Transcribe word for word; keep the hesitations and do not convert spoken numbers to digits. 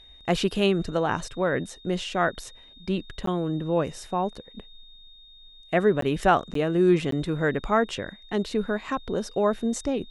As she came to the last words, Miss Sharp's deep-toned voice faltered. Everybody felt the allusion to her departure and to her hapless orphan state.